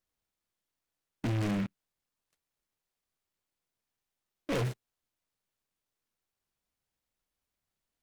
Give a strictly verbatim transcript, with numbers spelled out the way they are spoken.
Uhum. É.